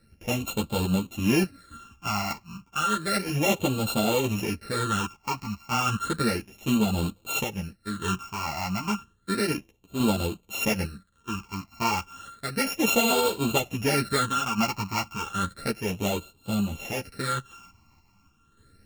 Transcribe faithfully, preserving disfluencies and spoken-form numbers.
Thanks for payment to you. Uh, our event is welcome this all and a paradise open phone triple eight three one eight seven eight eight four. Our number eight eight three one eight seven eight eight four. Now this for sale is Doctor Gary Fairbairn, our medical director of Petro Life Family Healthcare.